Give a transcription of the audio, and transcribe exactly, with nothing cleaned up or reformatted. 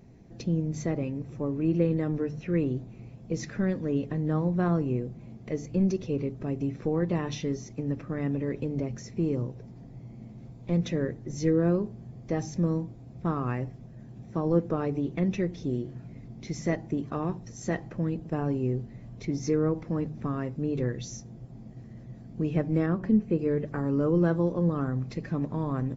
setting for relay number three is currently a null value as indicated by the four dashes in the parameter index field. Enter zero decimal five followed by the Enter key to set the off set point value to zero point five meters. We have now configured our low-level alarm to come on